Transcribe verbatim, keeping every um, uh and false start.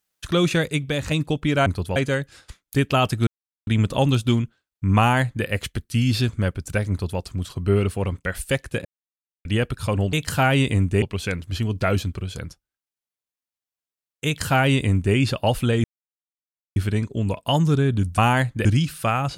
Disclosure, ik ben geen copywriter tot writer. Dit laat ik door iemand anders doen. Maar de expertise met betrekking tot wat er moet gebeuren voor een perfecte, die heb ik gewoon honderd. Ik ga je in deze procent, misschien wel duizend procent. Ik ga je in deze aflevering onder andere de, de drie fases